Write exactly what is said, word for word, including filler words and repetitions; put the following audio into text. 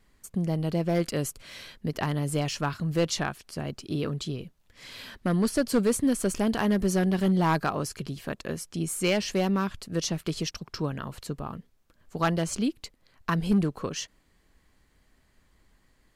Länder der Welt ist, mit einer sehr schwachen Wirtschaft seit eh und je. Man muss dazu wissen, dass das Land einer besonderen Lage ausgeliefert ist, die es sehr schwer macht, wirtschaftliche Strukturen aufzubauen. Woran das liegt? Am Hindukusch.